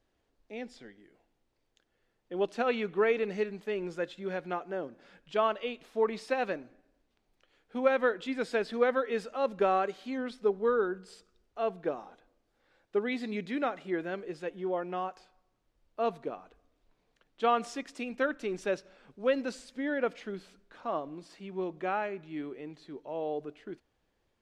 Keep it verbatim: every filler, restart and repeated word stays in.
answer you, and will tell you great and hidden things that you have not known. John eight forty-seven. Whoever, Jesus says, whoever is of God hears the words of God. The reason you do not hear them is that you are not of God. John sixteen thirteen says, when the Spirit of truth comes, he will guide you into all the truth.